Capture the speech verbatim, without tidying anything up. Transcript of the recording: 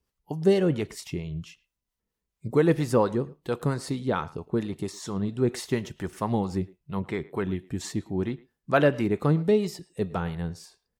ovvero gli exchange. In quell'episodio ti ho consigliato quelli che sono i due exchange più famosi, nonché quelli più sicuri, vale a dire Coinbase e Binance.